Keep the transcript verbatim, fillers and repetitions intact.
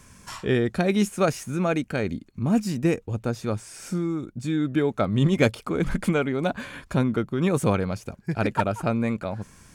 えー、会議室は静まり返り、マジで私は数十秒間耳が聞こえなくなるような感覚に襲われました。あれからさんねんかん